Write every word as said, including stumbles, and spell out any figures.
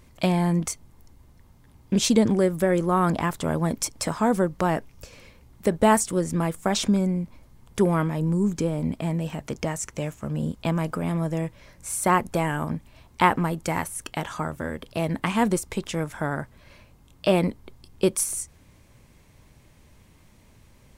And she didn't live very long after I went to Harvard, but the best was my freshman dorm. I moved in, and they had the desk there for me, and my grandmother sat down at my desk at Harvard, and I have this picture of her, and it's